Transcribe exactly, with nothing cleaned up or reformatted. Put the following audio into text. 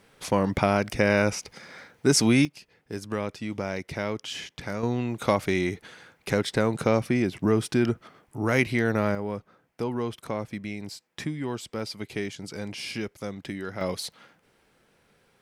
Farm podcast. This week is brought to you by Couchtown Coffee. Couchtown Coffee is roasted right here in Iowa. They'll roast coffee beans to your specifications and ship them to your house.